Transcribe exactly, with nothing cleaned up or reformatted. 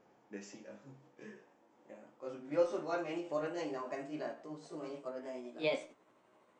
that's it ah. Yeah, cause we also don't want many foreigner in our country lah. Too so many foreigner already lah. Yes.